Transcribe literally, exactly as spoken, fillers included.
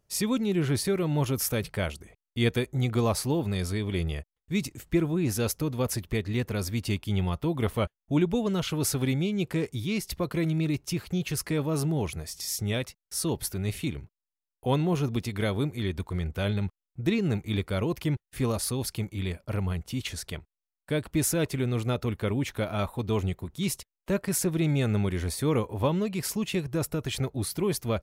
Сегодня режиссером может стать каждый. И это не голословное заявление, ведь впервые за сто двадцать пять лет развития кинематографа у любого нашего современника есть, по крайней мере, техническая возможность снять собственный фильм. Он может быть игровым или документальным, длинным или коротким, философским или романтическим. Как писателю нужна только ручка, а художнику кисть, так и современному режиссеру во многих случаях достаточно устройства,